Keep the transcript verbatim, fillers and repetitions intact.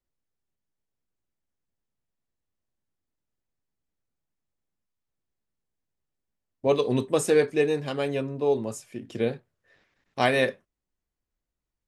Bu arada unutma sebeplerinin hemen yanında olması fikri. Hani